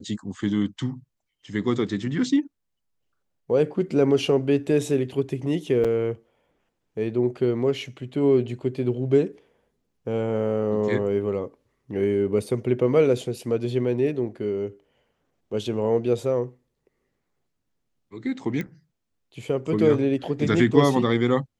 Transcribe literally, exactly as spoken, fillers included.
on fait de tout. Tu fais quoi, toi? T'étudies aussi? Ouais, écoute, là, moi, je suis en B T S électrotechnique. euh, et donc, euh, moi, je suis plutôt euh, du côté de Roubaix. Ok. euh, et voilà. Et, euh, bah, ça me plaît pas mal. Là, c'est ma deuxième année. Donc, euh, bah, j'aime vraiment bien ça, hein. Ok, trop bien. Tu fais un peu, Trop toi, de bien. Et t'as l'électrotechnique, fait toi quoi avant aussi? d'arriver là?